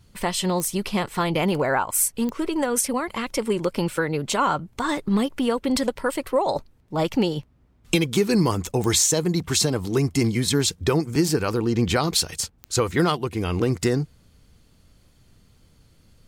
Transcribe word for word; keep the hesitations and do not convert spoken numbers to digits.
Professionals you can't find anywhere else, including those who aren't actively looking for a new job, but might be open to the perfect role, like me. In a given month, over seventy percent of LinkedIn users don't visit other leading job sites. So if you're not looking on LinkedIn...